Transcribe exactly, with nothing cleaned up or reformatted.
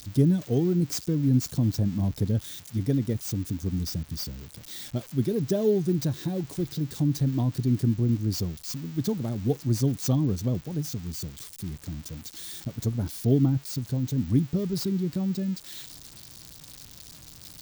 beginner or an experienced content marketer, you're going to get something from this episode. Uh, we're going to delve into how quickly content marketing can bring results. We talk about what results are as well. What is a result for your content? Uh, we talk about formats of content, repurposing your content.